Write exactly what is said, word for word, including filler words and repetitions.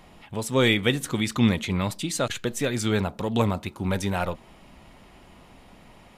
Vo svojej vedecko-výskumnej činnosti sa špecializuje na problematiku medzinárodných